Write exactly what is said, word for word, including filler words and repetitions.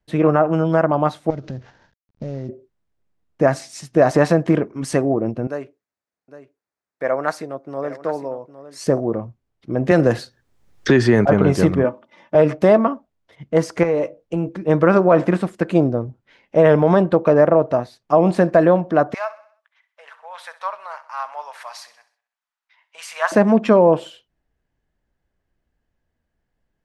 conseguir una- un, un arma más fuerte, eh, te, hac- te hacía sentir seguro, ¿entendéis? ¿Entendéis? Pero aún así no, no del todo seguro. ¿Me entiendes? Sí, sí, Al entiendo, entiendo. principio. El tema es que en, en Breath of the Wild Tears of the Kingdom, en el momento que derrotas a un centaleón plateado, el juego se torna a modo fácil. Y si haces muchos